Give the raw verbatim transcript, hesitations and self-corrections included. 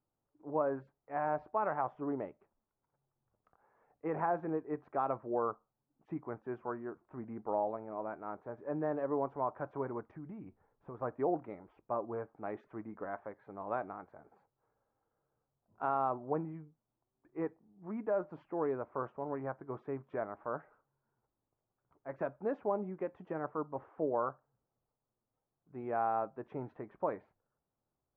was uh, Splatterhouse, the remake. It has in it its God of War sequences where you're three D brawling and all that nonsense, and then every once in a while it cuts away to a two D. So it's like the old games, but with nice three D graphics and all that nonsense. Uh, when you, it redoes the story of the first one where you have to go save Jennifer. Except in this one, you get to Jennifer before the uh, the change takes place.